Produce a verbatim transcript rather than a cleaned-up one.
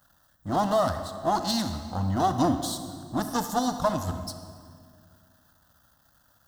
your night, or even on your boots, with the full confidence